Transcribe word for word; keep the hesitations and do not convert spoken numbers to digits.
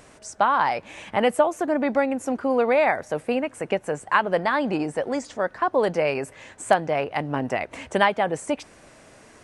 by. And it's also going to be bringing some cooler air. So Phoenix, it gets us out of the nineties, at least for a couple of days, Sunday and Monday. Tonight down to six.